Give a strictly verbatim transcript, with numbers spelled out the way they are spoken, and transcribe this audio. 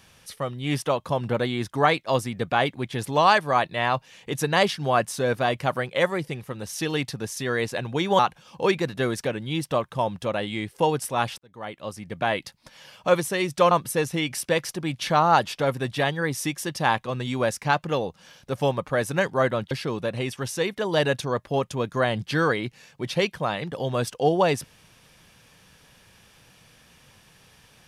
From news dot com dot a u's Great Aussie Debate, which is live right now. It's a nationwide survey covering everything from the silly to the serious, and we want, all you got to do is go to news dot com dot a u forward slash the Great Aussie Debate. Overseas, Donald Trump says he expects to be charged over the January sixth attack on the U S Capitol. The former president wrote on social that he's received a letter to report to a grand jury, which he claimed almost always